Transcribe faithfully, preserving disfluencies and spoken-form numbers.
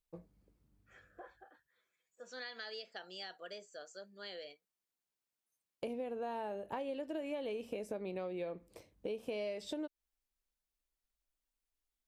Sos un alma vieja, amiga, por eso, sos nueve. Es verdad. Ay, el otro día le dije eso a mi novio. Le dije, yo no